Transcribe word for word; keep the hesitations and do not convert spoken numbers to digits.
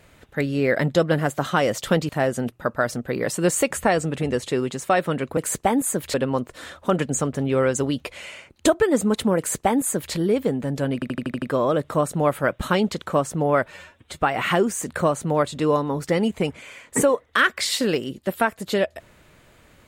per year, and Dublin has the highest, twenty thousand per person per year. So there's six thousand between those two, which is five hundred quid expensive to a month, one hundred and something euros a week. Dublin is much more expensive to live in than Donegal. It costs more for a pint, it costs more to buy a house, it costs more to do almost anything. So actually, the fact that you're